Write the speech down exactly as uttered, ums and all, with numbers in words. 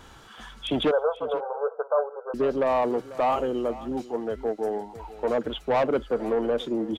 Sinceramente non mi aspettavo di vederla lottare laggiù con, con, con altre squadre per non essere in